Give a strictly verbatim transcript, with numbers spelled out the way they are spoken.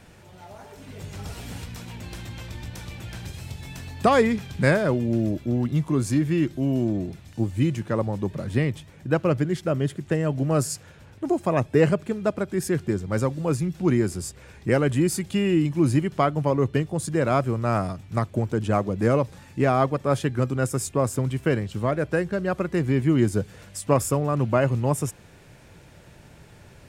Tá aí, né? O, o, inclusive, o, o vídeo que ela mandou pra gente, e dá pra ver nitidamente que tem algumas, não vou falar terra porque não dá pra ter certeza, mas algumas impurezas. E ela disse que, inclusive, paga um valor bem considerável na, na conta de água dela, e a água tá chegando nessa situação diferente. Vale até encaminhar pra T V, viu, Isa? Situação lá no bairro Nossa